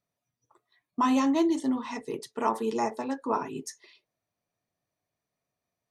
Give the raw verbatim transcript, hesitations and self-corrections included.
Mae angen iddyn nhw hefyd brofi lefel y gwaed